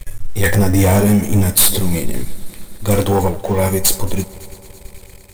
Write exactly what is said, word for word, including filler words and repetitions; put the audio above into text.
Jak nad jarem i nad strumieniem gardłował kulawiec pod